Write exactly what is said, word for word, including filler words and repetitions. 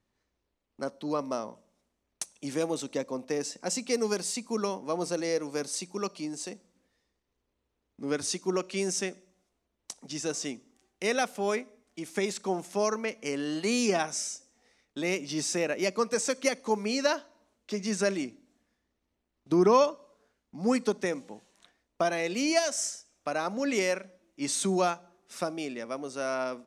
na tua mão. E vemos o que acontece. Assim que no versículo, vamos a ler o versículo quinze. No versículo quinze, diz assim: ela foi e fez conforme Elias lhe dissera. E aconteceu que a comida, que diz ali, durou muito tempo. Para Elias, para a mulher e sua família. Vamos a